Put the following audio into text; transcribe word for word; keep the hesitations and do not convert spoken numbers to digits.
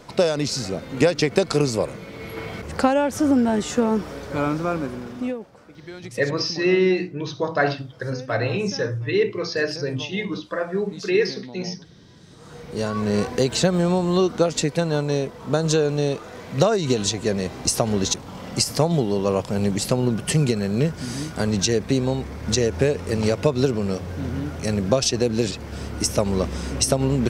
Yani işsiz ya. Gerçekten kriz var. Kararsızım ben şu an. Kararınızı vermediniz. Yok. É você, nos portais de transparência, ver processos antigos para ver o preço que tem sido. Yani Ekrem İmamoğlu gerçekten yani bence yani daha iyi gelecek yani İstanbul için. İstanbul olarak yani İstanbul'un bütün genelini yani C H P İmam C H P yani yapabilir bunu. Yani bahşedebilir İstanbul'a. İstanbul'un